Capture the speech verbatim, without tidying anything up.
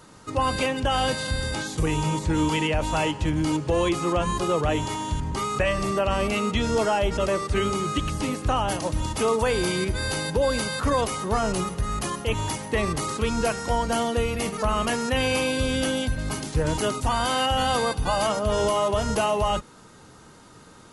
Walk and dodge, swing through with the outside two. Boys run to the right, bend the line and do a right or left through Dixie style. To away, boys cross run, extend, swing the corner, lady promenade. Just a power, power, wonder walk.